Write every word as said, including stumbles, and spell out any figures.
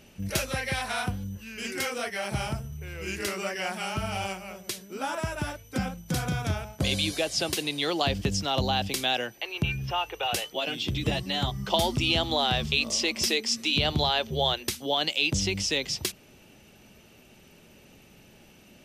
Cause I got high, because I got high, because I got high. La da da da da da da. Maybe you've got something in your life that's not a laughing matter, and you need to talk about it. Why don't you do that now? Call D M Live, eight six six D M Live one, one eight six six